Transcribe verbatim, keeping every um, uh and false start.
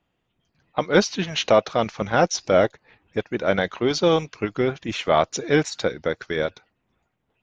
Am östlichen Stadtrand von Herzberg wird mit einer größeren Brücke die Schwarze Elster überquert.